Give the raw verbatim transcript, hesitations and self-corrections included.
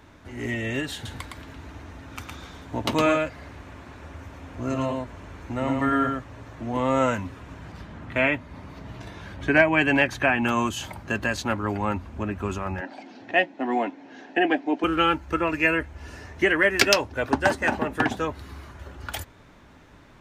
is we'll put little number one. Okay, so that way the next guy knows that that's number one when it goes on there. Okay, number one. Anyway, we'll put it on, put it all together, get it ready to go. Gotta put the dust cap on first though.